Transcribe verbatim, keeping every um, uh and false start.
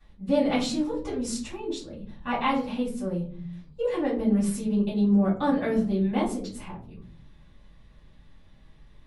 Then, as she looked at me strangely, I added hastily, "You haven't been receiving any more unearthly messages, have you?"